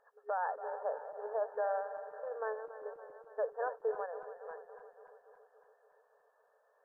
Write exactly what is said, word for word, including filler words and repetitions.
But okay, we have the two minus, so it cannot stay more than one month.